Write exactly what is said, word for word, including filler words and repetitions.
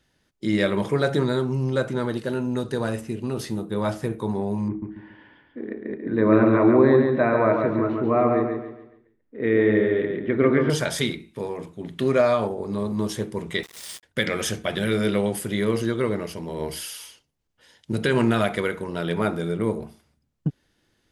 Y a lo mejor un, latino- un latinoamericano no te va a decir no, sino que va a hacer como un... eh, le va a dar la vuelta, va a ser más suave. Eh, yo creo que eso es así, por cultura o no, no sé por qué. Pero los españoles, desde luego, fríos, yo creo que no somos... No tenemos nada que ver con un alemán, desde luego.